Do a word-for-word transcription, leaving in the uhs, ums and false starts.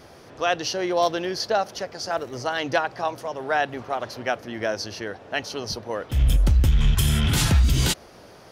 Glad to show you all the new stuff. Check us out at the Zine dot com for all the rad new products we got for you guys this year. Thanks for the support.